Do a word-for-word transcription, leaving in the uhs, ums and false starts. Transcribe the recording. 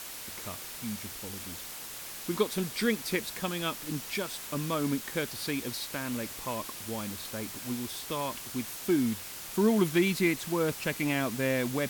the cut. Huge apologies. We've got some drink tips coming up in just a moment, courtesy of Stanlake Park Wine Estate, but we will start with food. For all of these, it's worth checking out their website.